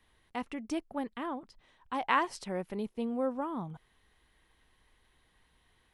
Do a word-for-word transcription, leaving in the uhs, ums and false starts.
After Dick went out, I asked her if anything were wrong.